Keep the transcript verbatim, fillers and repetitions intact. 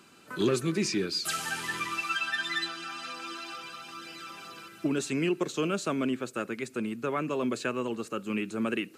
Les notícies. Unes cinc mil persones s'han manifestat aquesta nit davant de l'ambaixada dels Estats Units a Madrid.